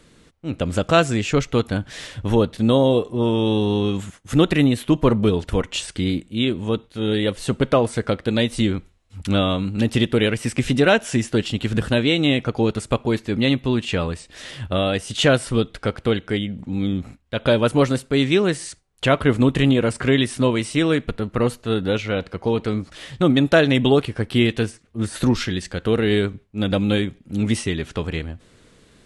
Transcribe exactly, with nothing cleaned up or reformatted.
Ну, там заказы, еще что-то, вот, но э, внутренний ступор был творческий, и вот э, я все пытался как-то найти э, на территории Российской Федерации источники вдохновения, какого-то спокойствия, у меня не получалось. Э, сейчас вот как только такая возможность появилась, чакры внутренние раскрылись с новой силой, просто даже от какого-то, ну, ментальные блоки какие-то струшились, которые надо мной висели в то время.